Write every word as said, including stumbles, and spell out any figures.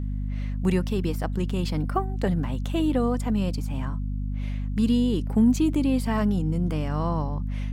무료 케이비에스 애플리케이션 콩 또는 마이케이로 참여해 주세요. 미리 공지드릴 사항이 있는데요.